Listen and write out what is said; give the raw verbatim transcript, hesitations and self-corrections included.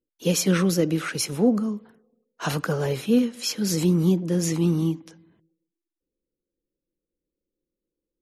Я сижу, забившись в угол, а в голове все звенит да звенит.